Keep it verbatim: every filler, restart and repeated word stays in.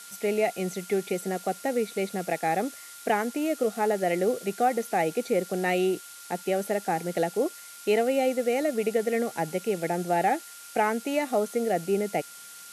Australia institute చేసిన కొత్త విశ్లేషణ ప్రకారం ప్రాంతీయ గృహాల ధరలు రికార్డు స్థాయికి చేరుకున్నాయి. అత్యవసర కార్మికులకు ఇరవై ఐదు వేల విడిగదులను అద్దెకి ఇవ్వడం ద్వారా ప్రాంతీయ హౌసింగ్ రద్దీని తగ్గి